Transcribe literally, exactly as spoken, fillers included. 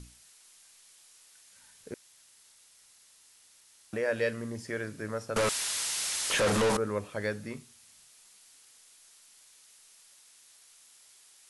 ليها اللي هي الميني سيريز دي مثلا تشيرنوبل والحاجات دي.